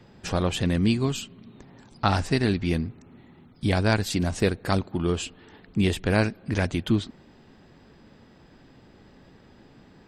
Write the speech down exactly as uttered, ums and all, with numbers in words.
a los enemigos a hacer el bien y a dar sin hacer cálculos ni esperar gratitud